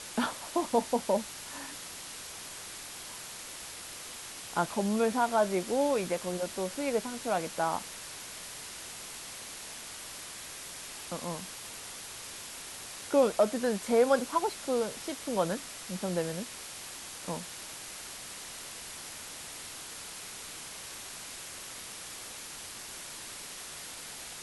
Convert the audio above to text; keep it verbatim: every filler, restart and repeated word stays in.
아, 건물 사가지고 이제 거기서 또 수익을 창출하겠다. 어, 어. 그럼 어쨌든 제일 먼저 사고 싶은, 싶은 거는? 당첨되면은? 어.